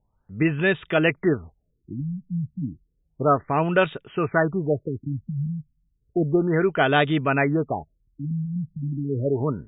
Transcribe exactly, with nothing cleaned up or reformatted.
Business collective र founders society जस्ता उद्यमीहरूका लागि बनाइएका हुन्।